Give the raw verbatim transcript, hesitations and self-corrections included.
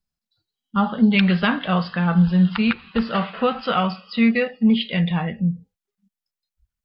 Auch in den Gesamtausgaben sind sie, bis auf kurze Auszüge, nicht enthalten.